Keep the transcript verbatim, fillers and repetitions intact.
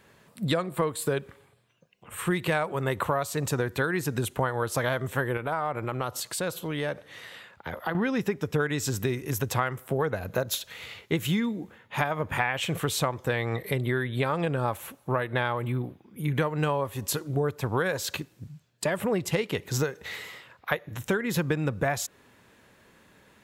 young folks that freak out when they cross into their thirties at this point, where it's like, I haven't figured it out and I'm not successful yet. I, I really think the thirties is the is the time for that. That's if you have a passion for something and you're young enough right now and you you don't know if it's worth the risk, definitely take it, because the, I, the thirties have been the best